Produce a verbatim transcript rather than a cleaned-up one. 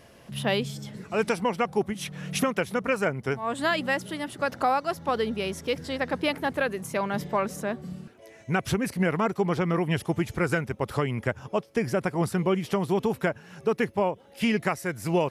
przejść. Ale też można kupić świąteczne prezenty. Można i wesprzeć na przykład koła gospodyń wiejskich, czyli taka piękna tradycja u nas w Polsce. Na przemyskim jarmarku możemy również kupić prezenty pod choinkę. Od tych za taką symboliczną złotówkę do tych po kilkaset złotych.